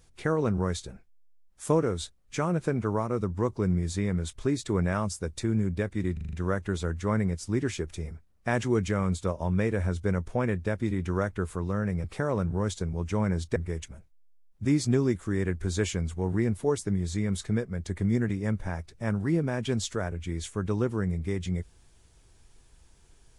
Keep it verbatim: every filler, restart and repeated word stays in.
Carolyn Royston. Photos, Jonathan Dorado. The Brooklyn Museum is pleased to announce that two new deputy directors are joining its leadership team. Adjoa Jones de Almeida has been appointed Deputy Director for Learning and Carolyn Royston will join as Deputy Engagement. These newly created positions will reinforce the museum's commitment to community impact and reimagine strategies for delivering engaging